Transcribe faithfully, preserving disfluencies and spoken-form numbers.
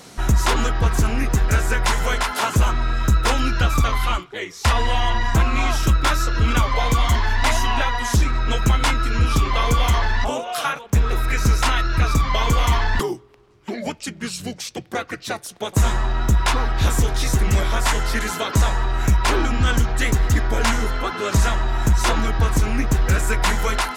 Самые пацаны, разогревай казан. Полный Дастархан, эй, салам. Они ищут мясо, у меня валам. Ищу для души, но в моменте нужен далам. Волк хард, это в КЗ знает каждый балам. Вот тебе звук, чтоб прокачаться, пацан. Хасл чистый, мой хасл через WhatsApp. Полю на людей и полю их по глазам. Со мной пацаны, разогревай